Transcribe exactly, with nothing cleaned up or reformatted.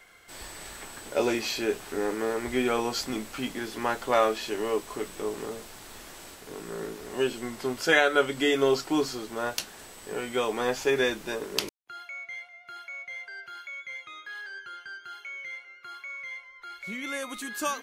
L A shit, you know what I mean? I'm gonna give y'all a little sneak peek. This is my cloud shit real quick though, man. You know, man. Rich, don't say I never gave no exclusives, man. Here we go, man. Say that then, man. You live what you talk.